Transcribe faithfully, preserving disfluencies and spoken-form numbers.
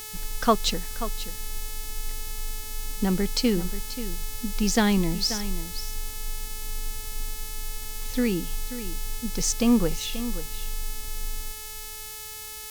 culture, culture. Number two, Number two designers. designers. Three, Three distinguish. distinguish.